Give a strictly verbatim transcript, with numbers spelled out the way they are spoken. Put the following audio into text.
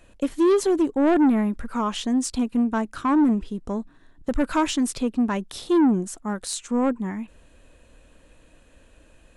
If these are the ordinary precautions taken by common people, the precautions taken by kings are extraordinary.